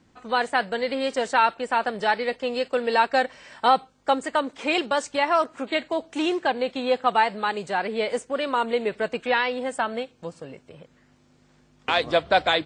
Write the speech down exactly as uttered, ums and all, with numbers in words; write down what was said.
हमारे साथ बने रहिए, चर्चा आपके साथ हम जारी रखेंगे। कुल मिलाकर कम से कम खेल बच गया है और क्रिकेट को क्लीन करने की ये कवायद मानी जा रही है। इस पूरे मामले में प्रतिक्रिया आई है सामने, वो सुन लेते हैं। जब तक आई